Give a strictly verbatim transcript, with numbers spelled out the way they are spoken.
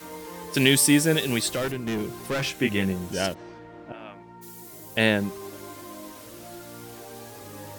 It's a new season, and we start anew, fresh beginnings. Yeah. Um, and